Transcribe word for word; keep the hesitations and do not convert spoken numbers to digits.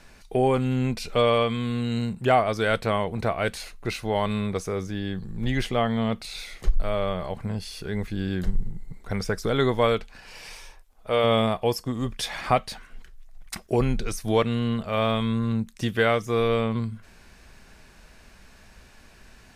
Und ähm, ja, also er hat da unter Eid geschworen, dass er sie nie geschlagen hat, äh, auch nicht irgendwie keine sexuelle Gewalt äh, ausgeübt hat. Und es wurden ähm, diverse